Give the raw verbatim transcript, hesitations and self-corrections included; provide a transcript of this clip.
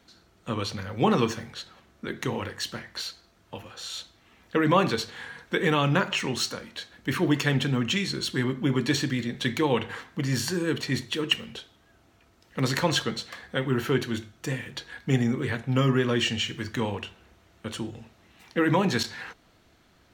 of us now. One of the things that God expects of us. It reminds us that in our natural state, before we came to know Jesus, we were, we were disobedient to God. We deserved his judgment. And as a consequence, uh, we referred to as dead, meaning that we had no relationship with God at all. It reminds us